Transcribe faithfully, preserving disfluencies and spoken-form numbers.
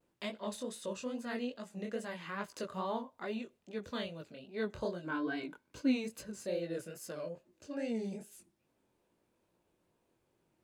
and also social anxiety of niggas I have to call. Are you, you're playing with me. You're pulling my leg. Please to say it isn't so. Please.